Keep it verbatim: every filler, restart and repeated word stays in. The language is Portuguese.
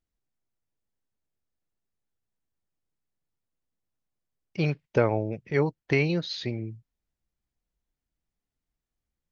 Então, eu tenho sim.